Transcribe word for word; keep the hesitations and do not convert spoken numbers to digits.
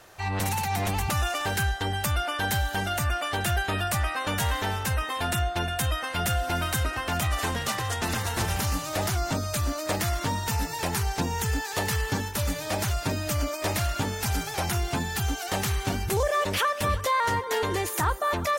पूरा खाना गानी में सबका